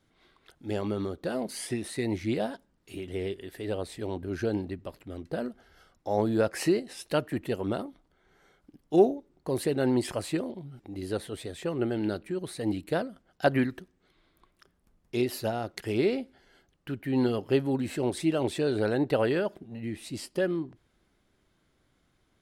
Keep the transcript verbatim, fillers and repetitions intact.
Mais en même temps, C N J A et les fédérations de jeunes départementales ont eu accès statutairement au conseil d'administration des associations de même nature syndicales adultes. Et ça a créé toute une révolution silencieuse à l'intérieur du système.